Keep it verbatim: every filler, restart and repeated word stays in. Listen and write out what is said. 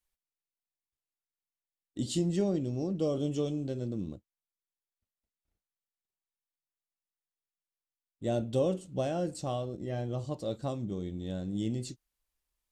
İkinci oyunumu, dördüncü oyunu denedim mi? Yani dört bayağı çağ, yani rahat akan bir oyun yani yeni çık.